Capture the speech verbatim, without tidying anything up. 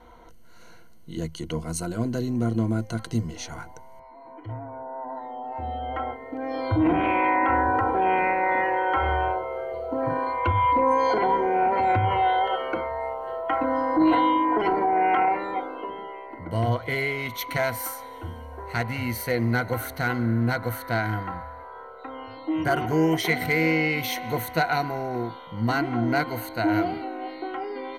یکی دو غزل آن در این برنامه تقدیم می شود. با هیچ کس حدیث نگفتن نگفتم، در گوش خویش گفتم و من نگفتم.